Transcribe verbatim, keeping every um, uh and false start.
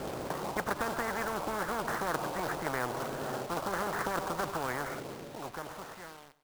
E, portanto, tem havido um conjunto forte de investimentos, um conjunto forte de apoios no campo social.